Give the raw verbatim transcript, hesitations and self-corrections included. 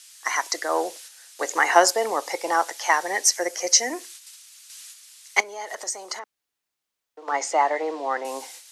I have to go with my husband. We're picking out the cabinets for the kitchen. And yet, at the same time, my Saturday morning